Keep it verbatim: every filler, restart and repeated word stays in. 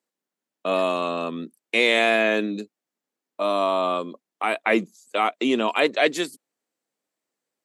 Um, and um, I, I, I, you know, I, I just